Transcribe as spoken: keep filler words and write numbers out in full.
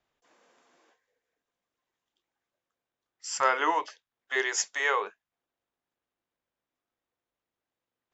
салют переспелый